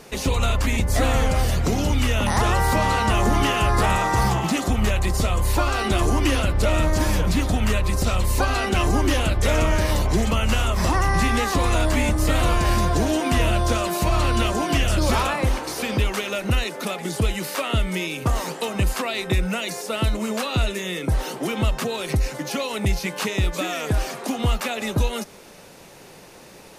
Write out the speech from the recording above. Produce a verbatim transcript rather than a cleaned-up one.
Shola pizza, humyata, fana, humyata, ndikumyatitsa fana, humyata, ndikumyatitsa fana, humyata, humanama, ndine shola pizza, humyata, fana, humyata. Cinderella nightclub is where you find me. On a Friday night, son, we wildin' with my boy Johnny Chikeba. Kumakali gon